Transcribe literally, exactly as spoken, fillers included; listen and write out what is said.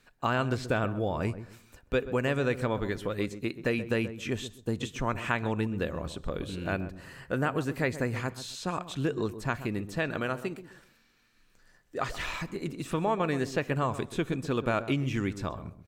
I understand why, but whenever they come up against one, it, it, they they just they just try and hang on in there, I suppose, mm. and and that was the case. They had such little attacking intent. I mean, I think it, it, for my money, in the second half, it took until about injury time